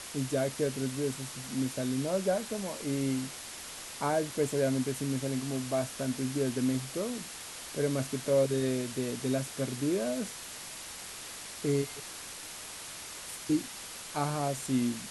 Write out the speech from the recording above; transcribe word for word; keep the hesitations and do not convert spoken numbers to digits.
y ya que otros videos me salen, no, ya como, y, ah, pues obviamente sí me salen como bastantes videos de México, pero más que todo de, de, de las perdidas, eh, sí, ajá, sí,